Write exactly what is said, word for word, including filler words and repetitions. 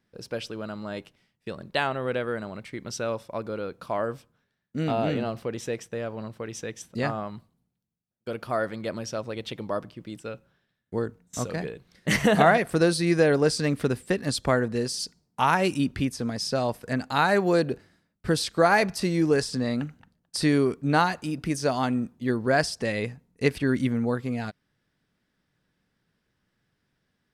especially when I'm like feeling down or whatever and I want to treat myself, I'll go to Carve. Mm-hmm. Uh, you know, on forty-sixth, they have one on forty-sixth. Yeah. Um, go to Carve and get myself like a chicken barbecue pizza. Word. So okay. good. All right. For those of you that are listening for the fitness part of this, I eat pizza myself, and I would prescribe to you listening to not eat pizza on your rest day if you're even working out.